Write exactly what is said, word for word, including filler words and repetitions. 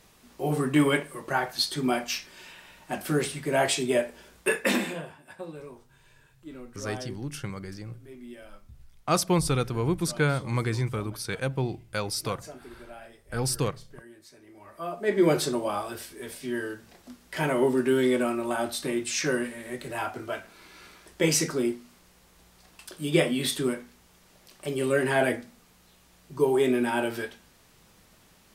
overdo it or practice too much, at first you could actually get a little, you know, dry, зайти в лучший магазин. Maybe, uh, а спонсор этого выпуска — магазин продукции Apple L-Store. L-Store. Uh, maybe once in a while, if if you're kind of overdoing it on a loud stage, sure, it, it can happen. But basically, you get used to it, and you learn how to go in and out of it